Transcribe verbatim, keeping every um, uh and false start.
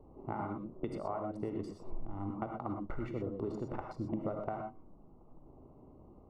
um, bits of items. They're just, um, I, I'm pretty sure they're blister packs and things like that.